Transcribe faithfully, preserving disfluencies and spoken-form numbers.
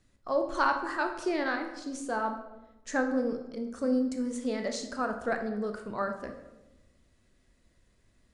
"Oh, Papa, how can I?" she sobbed, trembling and clinging to his hand as she caught a threatening look from Arthur.